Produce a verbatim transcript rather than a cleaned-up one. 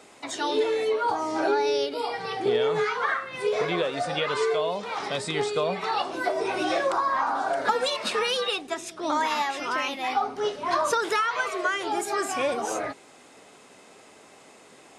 Shoulder blade. Yeah? What do you got? You said you had a skull? Can I see your skull? Oh, we traded the skull. Oh, yeah, we traded. So that was mine. This was his.